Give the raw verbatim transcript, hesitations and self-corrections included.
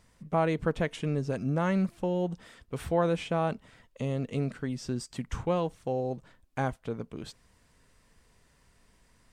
body protection is at nine-fold before the shot and increases to twelve-fold after the boost.